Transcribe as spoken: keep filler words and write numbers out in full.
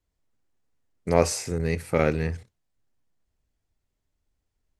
Nossa, nem fale.